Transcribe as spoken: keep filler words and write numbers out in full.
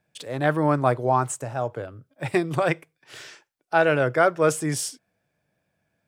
and everyone like wants to help him. And like, I don't know, God bless these